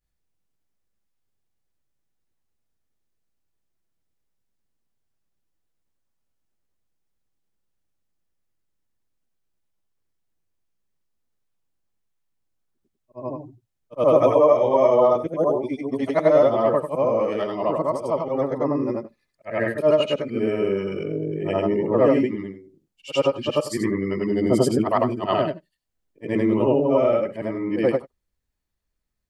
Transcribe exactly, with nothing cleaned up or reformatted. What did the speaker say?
اه آه، هو هو هو على فكره، ودي دي حاجه انا اعرفها، يعني اعرفها اصلا، لو انا كمان عرفتها بشكل آه، يعني قريب من شخص شخصي، من من من الناس اللي اتعاملت معاه، ان إن هو كان بيضايق